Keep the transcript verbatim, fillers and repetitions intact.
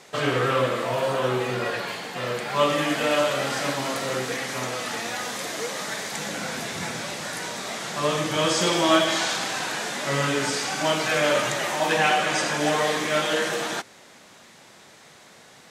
I love you both so much. I really just want to have all the happiness in the world together.